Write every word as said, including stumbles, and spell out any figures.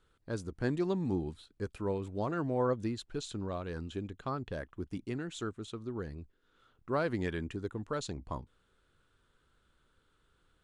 As the pendulum moves, it throws one or more of these piston rod ends into contact with the inner surface of the ring, driving it into the compressing pump.